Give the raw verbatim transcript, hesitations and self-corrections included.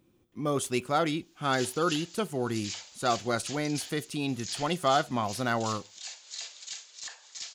Mostly cloudy, highs thirty to forty. Southwest winds fifteen to twenty-five miles an hour.